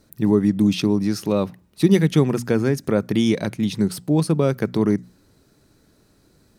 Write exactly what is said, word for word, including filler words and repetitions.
его ведущий Владислав. Сегодня я хочу вам рассказать про три отличных способа, которые